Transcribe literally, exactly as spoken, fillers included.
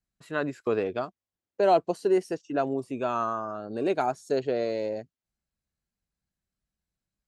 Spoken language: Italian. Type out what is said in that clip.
Sì, una discoteca, però al posto di esserci la musica nelle casse c'è